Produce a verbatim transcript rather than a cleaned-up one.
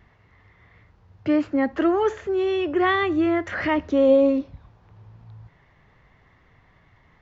Песня «Трус не играет в хоккей».